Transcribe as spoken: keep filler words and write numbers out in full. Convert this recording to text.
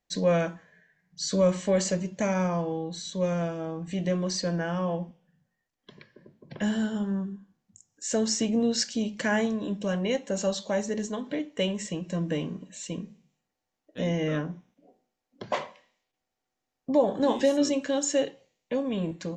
sua, sua força vital, sua vida emocional. Ahn, são signos que caem em planetas aos quais eles não pertencem também, assim. Eita, Bom, não, Vênus isso. em Câncer, eu minto.